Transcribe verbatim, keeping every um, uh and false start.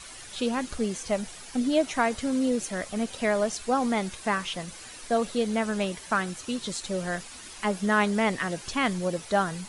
She had pleased him, and he had tried to amuse her in a careless, well-meant fashion, though he had never made fine speeches to her, as nine men out of ten would have done.